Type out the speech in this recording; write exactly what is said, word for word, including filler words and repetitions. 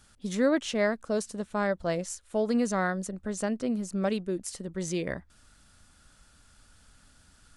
He drew a chair close to the fireplace, folding his arms and presenting his muddy boots to the brazier.